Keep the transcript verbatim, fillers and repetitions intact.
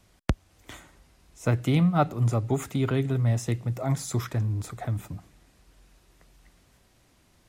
Seitdem hat unser Bufdi regelmäßig mit Angstzuständen zu kämpfen.